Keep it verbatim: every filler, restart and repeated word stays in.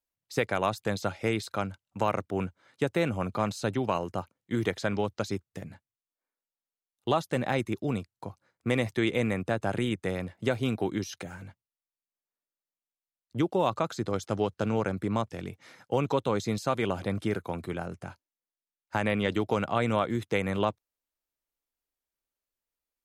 sekä lastensa Heiskan, Varpun ja Tenhon kanssa Juvalta yhdeksän vuotta sitten. Lasten äiti Unikko menehtyi ennen tätä Riiteen ja Hinku Yskään. Jukoa kaksitoista vuotta nuorempi Mateli on kotoisin Savilahden kirkonkylältä. Hänen ja Jukon ainoa yhteinen lapsi